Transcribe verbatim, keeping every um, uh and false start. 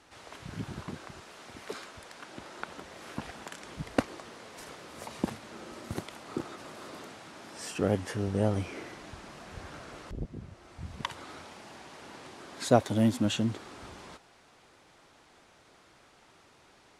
Straight into the valley. This afternoon's mission